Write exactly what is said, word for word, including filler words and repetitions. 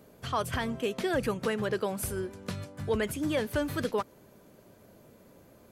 套餐给各种规模的公司。我们经验丰富的广